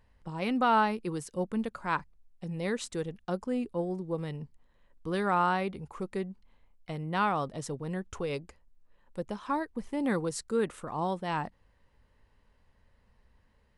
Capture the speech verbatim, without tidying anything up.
By and by it was opened a crack, and there stood an ugly old woman, blear-eyed and crooked, and gnarled as a winter twig. But the heart within her was good for all that.